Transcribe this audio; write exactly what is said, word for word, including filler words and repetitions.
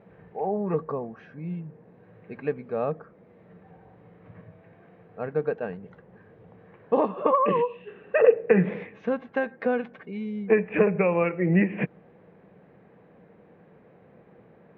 ოუ რა გაუშვი ეკლები გაქვს არ გაგატაინე სათთა კარტი ეჩა დავარდი მის